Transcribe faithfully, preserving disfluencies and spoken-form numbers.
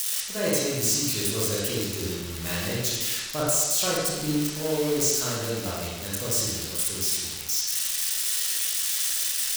Today it's easier for the kid to manage, but try to be always kind and loving and considerate of the students.